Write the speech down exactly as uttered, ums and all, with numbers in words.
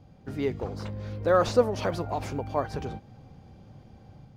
vehicles. There are several types of optional parts such as